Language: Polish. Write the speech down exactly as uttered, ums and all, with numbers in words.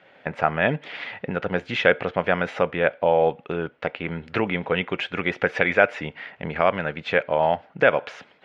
Zachęcamy. Natomiast dzisiaj porozmawiamy sobie o takim drugim koniku, czy drugiej specjalizacji Michała, mianowicie o DevOps.